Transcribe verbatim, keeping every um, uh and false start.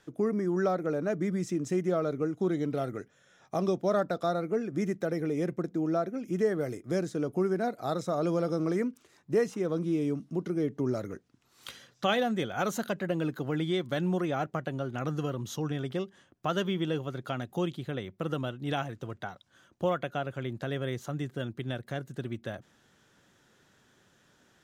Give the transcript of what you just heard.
குழுமியுள்ளார்கள் என பிபிசியின் செய்தியாளர்கள் கூறுகின்றார்கள். அங்கு போராட்டக்காரர்கள் வீதி தடைகளை ஏற்படுத்தியுள்ளார்கள். இதேவேளை வேறு சில குழுவினர் அரசு அலுவலகங்களையும் தேசிய வங்கியையும் முற்றுகையிட்டுள்ளார்கள். தாய்லாந்தில் அரச கட்டிடங்களுக்கு வெளியே வன்முறை ஆர்ப்பாட்டங்கள் நடந்து வரும் சூழ்நிலையில் பதவி விலகுவதற்கான கோரிக்கைகளை பிரதமர் நிராகரித்துவிட்டார். போராட்டக்காரர்களின் தலைவரை சந்தித்ததன் பின்னர் கருத்து தெரிவித்த